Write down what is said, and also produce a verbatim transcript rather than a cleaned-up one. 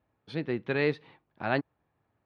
sesenta y tres al año